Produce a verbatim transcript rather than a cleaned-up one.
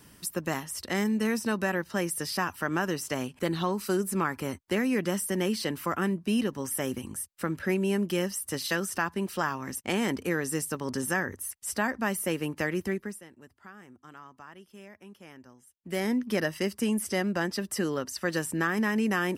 It's the best, and there's no better place to shop for Mother's Day than Whole Foods Market. They're your destination for unbeatable savings, from premium gifts to show-stopping flowers and irresistible desserts. Start by saving thirty-three percent with Prime on all body care and candles. Then get a fifteen-stem bunch of tulips for just nine ninety-nine